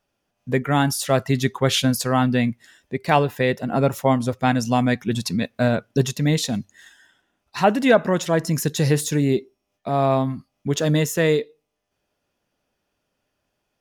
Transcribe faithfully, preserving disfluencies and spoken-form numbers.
the grand strategic questions surrounding the caliphate and other forms of pan-Islamic legitima- uh, legitimation. How did you approach writing such a history, um, which I may say